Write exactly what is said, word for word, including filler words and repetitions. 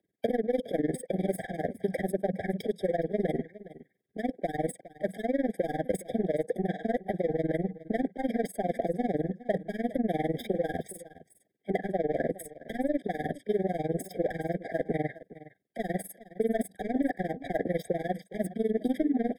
It awakens in his heart because of a particular woman. Likewise, the fire of love is kindled in the heart of a woman not by herself alone, but by the man she loves. In other words, our love belongs to our partner. Thus, we must honor our partner's love as being even more